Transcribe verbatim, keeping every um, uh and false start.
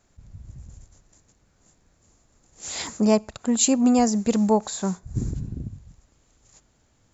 блядь подключи меня к сбербоксу